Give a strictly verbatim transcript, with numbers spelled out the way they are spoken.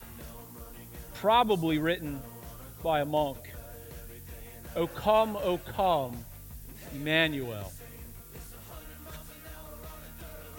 probably written by a monk. O come, O come, Emmanuel.